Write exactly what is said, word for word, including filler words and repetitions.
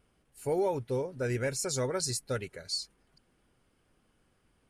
Fou autor de diverses obres històriques.